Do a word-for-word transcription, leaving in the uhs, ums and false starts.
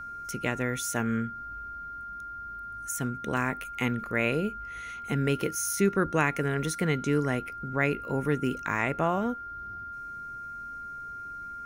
together some some black and gray and make it super black. And then I'm just going to do like right over the eyeball.